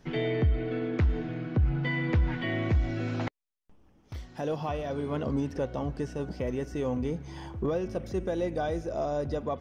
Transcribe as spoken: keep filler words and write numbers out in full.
Hello hi everyone, उम्मीद करता हूँ कि सब खैरियत से होंगे। वेल well, सबसे पहले गाइस जब आप